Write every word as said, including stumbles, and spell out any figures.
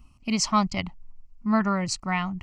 It is haunted. Murderers' ground.